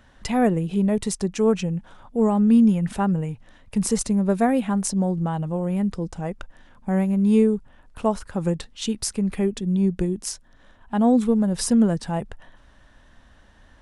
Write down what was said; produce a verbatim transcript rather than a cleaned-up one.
Momentarily he noticed a Georgian or Armenian family, consisting of a very handsome old man of Oriental type, wearing a new, cloth-covered sheepskin coat and new boots, an old woman of similar type,